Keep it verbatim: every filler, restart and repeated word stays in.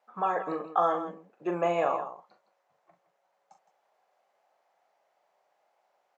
Martin on Vimeo.